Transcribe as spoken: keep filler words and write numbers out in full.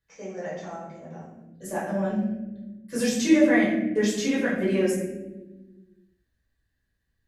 thing that I'm talking about. Is that the one? 'Cause there's two different there's two different videos